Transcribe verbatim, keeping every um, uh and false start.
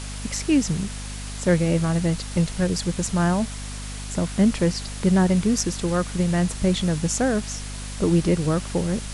"Excuse me," Sergey Ivanovitch interposed with a smile. "Self-interest did not induce us to work for the emancipation of the serfs, but we did work for it.